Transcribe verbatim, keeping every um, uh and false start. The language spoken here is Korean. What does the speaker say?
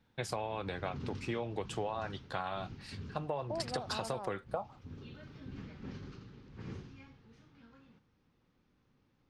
해서 내가 또 귀여운 거 좋아하니까 한번 어, 나, 직접 가서 아, 볼까?